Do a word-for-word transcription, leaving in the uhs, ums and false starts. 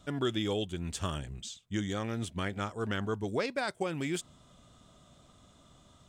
Remember the olden times. You young'uns might not remember, but way back when we used